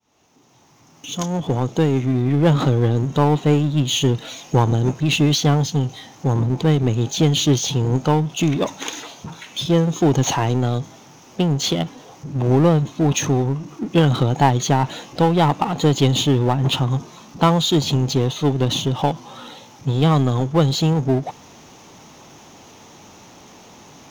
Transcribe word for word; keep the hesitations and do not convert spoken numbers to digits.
生活对于任何人都非易事，我们必须相信，我们对每一件事情都具有天赋的才能，并且无论付出任何代价，都要把这件事完成。当事情结束的时候，你要能问心无愧。